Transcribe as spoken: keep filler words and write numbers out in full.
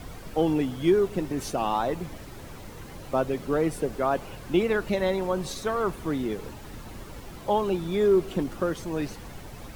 Only you can decide by the grace of God. Neither can anyone serve for you. Only you can personally